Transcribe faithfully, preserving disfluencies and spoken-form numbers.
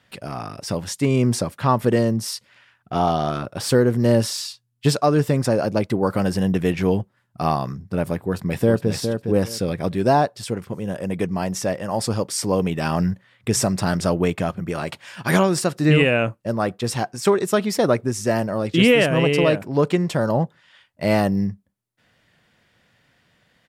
uh, self-esteem, self-confidence, uh, assertiveness, just other things I, I'd like to work on as an individual um, that I've like worked with my therapist, my therapist with. Therapist. So like I'll do that to sort of put me in a, in a good mindset and also help slow me down, because sometimes I'll wake up and be like, I got all this stuff to do. Yeah. And like just ha- sort of, it's like you said, like this Zen or like just yeah, this moment yeah, to like yeah. look internal and